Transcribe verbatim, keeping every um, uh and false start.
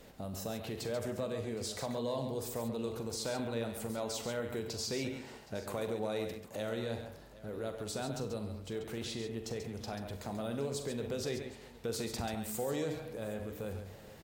And thank you to everybody who has come along, both from the local assembly and from elsewhere. Good to see uh, quite a wide area uh, represented, and do appreciate you taking the time to come. And I know it's been a busy, busy time for you uh, with the